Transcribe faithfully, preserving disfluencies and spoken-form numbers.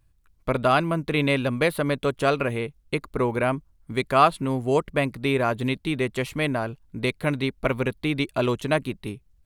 ਪ੍ਰਧਾਨ ਮੰਤਰੀ ਨੇ ਲੰਬੇ ਸਮੇਂ ਤੋਂ ਚੱਲ ਰਹੇ ਇੱਕ ਪ੍ਰੋਗਰਾਮ ਵਿਕਾਸ ਨੂੰ ਵੋਟ ਬੈਂਕ ਦੀ ਰਾਜਨੀਤੀ ਦੇ ਚਸ਼ਮੇ ਨਾਲ ਦੇਖਣ ਦੀ ਪ੍ਰਵਿਰਤੀ ਦੀ ਆਲੋਚਨਾ ਕੀਤੀ।